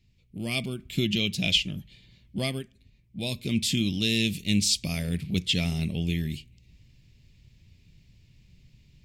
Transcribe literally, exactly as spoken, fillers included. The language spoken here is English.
Robert Cujo Teschner. Robert, welcome to Live Inspired with John O'Leary.